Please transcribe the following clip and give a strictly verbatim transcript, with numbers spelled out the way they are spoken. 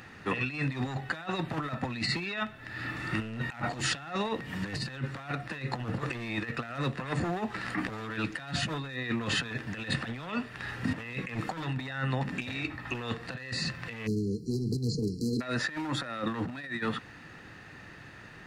El indio buscado por la policía, acusado de ser parte como, y declarado prófugo por el caso de los del español, de el colombiano y los tres. Eh, Agradecemos a los medios